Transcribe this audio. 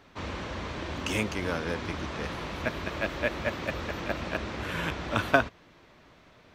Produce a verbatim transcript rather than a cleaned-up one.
元気が出てきて